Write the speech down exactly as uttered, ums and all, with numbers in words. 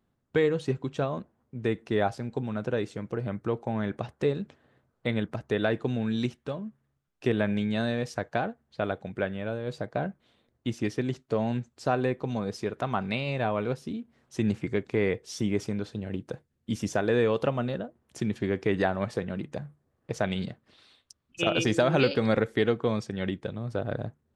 Pero sí he escuchado de que hacen como una tradición, por ejemplo, con el pastel. En el pastel hay como un listón que la niña debe sacar, o sea, la cumpleañera debe sacar. Y si ese listón sale como de cierta manera o algo así, significa que sigue siendo señorita. Y si sale de otra manera, significa que ya no es señorita, esa niña. Sa- Sí, sabes a lo que ¿Qué? me refiero con señorita, ¿no? O sea,